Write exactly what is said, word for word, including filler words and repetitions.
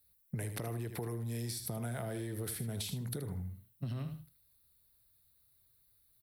nejpravděpodobněji stane i ve finančním trhu. Uh-huh.